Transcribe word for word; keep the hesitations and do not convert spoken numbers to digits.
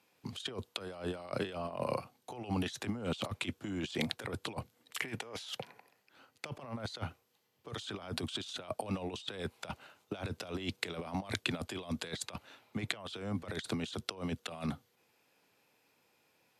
sijoittaja ja, ja kolumnisti myös, Aki Pyysing. Tervetuloa. Kiitos. Tapana näissä pörssilähetyksissä on ollut se, että lähdetään liikkeelle vähän markkinatilanteesta. Mikä on se ympäristö, missä toimitaan